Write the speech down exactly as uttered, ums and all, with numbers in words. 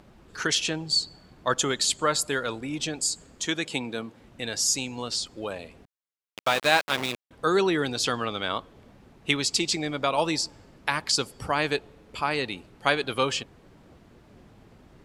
Christians are to express their allegiance to the kingdom in a seamless way. By that, I mean earlier in the Sermon on the Mount, he was teaching them about all these acts of private piety, private devotion.